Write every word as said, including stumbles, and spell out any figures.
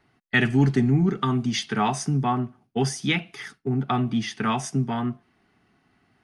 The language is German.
Er wurde nur an die Straßenbahn Osijek und an die Straßenbahn